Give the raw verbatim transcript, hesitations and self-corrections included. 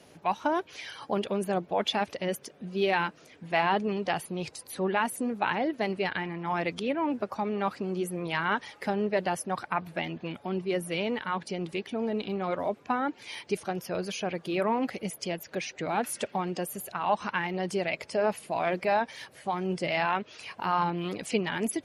Woche. Und unsere Botschaft ist, wir werden das nicht zulassen, weil wenn wir eine neue Regierung bekommen noch in diesem Jahr, können wir das noch abwenden. Und wir sehen auch die Entwicklungen in Europa. Die französische Regierung ist jetzt gestürzt und das ist auch eine direkte Folge von der ähm, Finanzsituation